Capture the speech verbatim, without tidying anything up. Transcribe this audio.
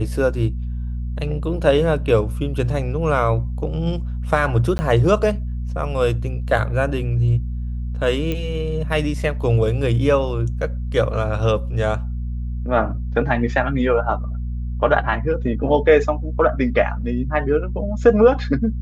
Ngày xưa thì anh cũng thấy là kiểu phim Trấn Thành lúc nào cũng pha một chút hài hước ấy, xong rồi tình cảm gia đình thì thấy hay đi xem cùng với người yêu các kiểu là hợp nhờ. Vâng, Trấn Thành thì xem nó nhiều là hợp, có đoạn hài hước thì cũng ok, xong cũng có đoạn tình cảm thì hai đứa nó cũng sướt mướt.